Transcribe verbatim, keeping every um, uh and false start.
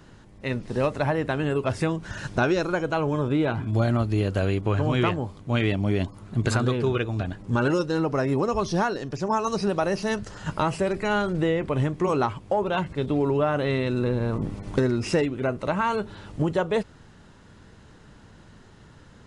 entre otras áreas también educación. David Herrera, ¿qué tal? Buenos días. Buenos días, David. Pues muy bien, muy bien, muy bien. Empezando octubre con ganas. Me alegro de tenerlo por aquí. Bueno, concejal, empecemos hablando, si le parece, acerca de, por ejemplo, las obras que tuvo lugar el, el S E I Gran Tarajal. Muchas veces